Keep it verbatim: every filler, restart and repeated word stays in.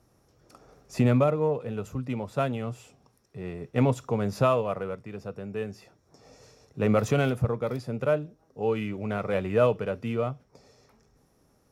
Sin embargo, en los últimos años eh, hemos comenzado a revertir esa tendencia. La inversión en el ferrocarril central, hoy una realidad operativa,